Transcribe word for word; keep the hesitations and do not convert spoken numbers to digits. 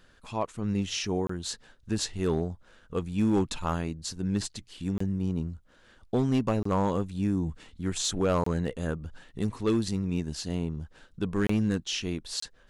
Caught from these shores, this hill of you, O tides, the mystic human meaning. Only by law of you, your swell and ebb, enclosing me the same, the brain that shapes,